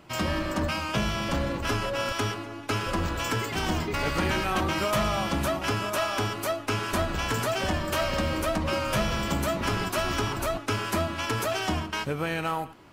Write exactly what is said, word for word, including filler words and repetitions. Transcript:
Et ben y'en a encore.